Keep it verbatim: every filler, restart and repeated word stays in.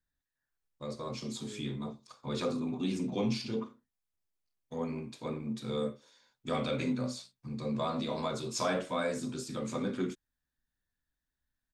Das war schon zu viel, ne? Aber ich hatte so ein riesen Grundstück und, und äh, ja, und dann ging das. Und dann waren die auch mal so zeitweise, bis die dann vermittelt